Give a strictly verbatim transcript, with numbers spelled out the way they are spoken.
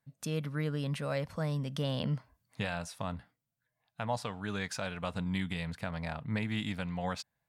did really enjoy playing the game. Yeah, it's fun. I'm also really excited about the new games coming out, maybe even more.